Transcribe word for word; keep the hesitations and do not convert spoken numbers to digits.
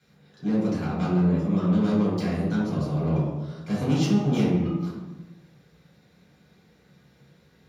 เรื่องสถาบันอะไรเข้ามาไม่ไว้วางใจให้ตั้งสสรแต่คราวนี้ช่วงเย็น